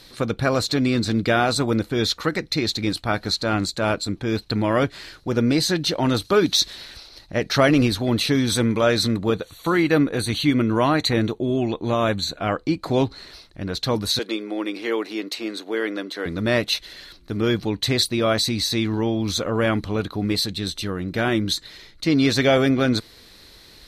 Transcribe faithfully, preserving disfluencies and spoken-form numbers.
for the Palestinians in Gaza when the first cricket test against Pakistan starts in Perth tomorrow, with a message on his boots. At training, he's worn shoes emblazoned with "Freedom is a human right and all lives are equal," and has told the Sydney Morning Herald he intends wearing them during the match. The move will test the I C C rules around political messages during games. Ten years ago, England's